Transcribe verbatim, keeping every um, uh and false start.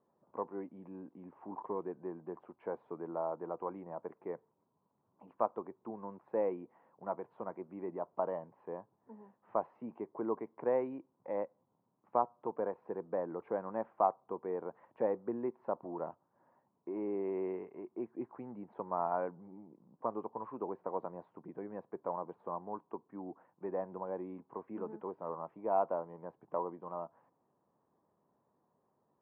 proprio il, il fulcro de, del, del successo della, della tua linea, perché il fatto che tu non sei una persona che vive di apparenze uh-huh. fa sì che quello che crei è fatto per essere bello, cioè non è fatto per, cioè è bellezza pura. E, e, e quindi insomma quando ti ho conosciuto questa cosa mi ha stupito. Io mi aspettavo una persona molto più, vedendo magari il profilo, mm-hmm. ho detto questa era una figata, mi, mi aspettavo, capito, una